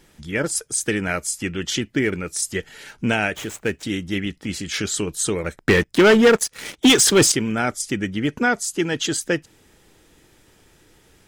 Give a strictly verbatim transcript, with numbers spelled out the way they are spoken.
герц с тринадцати до четырнадцати на частоте девять тысяч шестьсот сорок пять килогерц и с восемнадцати до девятнадцати на частоте